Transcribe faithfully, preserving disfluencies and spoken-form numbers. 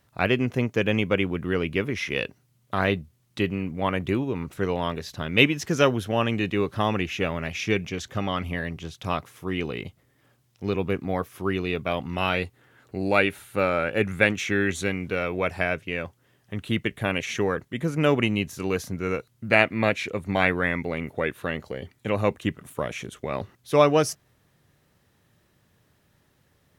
I didn't think that anybody would really give a shit. I didn't want to do them for the longest time. Maybe it's because I was wanting to do a comedy show and I should just come on here and just talk freely. A little bit more freely about my life uh, adventures and uh, what have you. And keep it kind of short, because nobody needs to listen to the, that much of my rambling, quite frankly. It'll help keep it fresh as well. So I was...